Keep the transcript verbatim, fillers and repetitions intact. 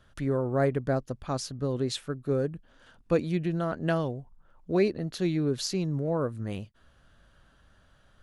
You are right about the possibilities for good, but you do not know. Wait until you have seen more of me.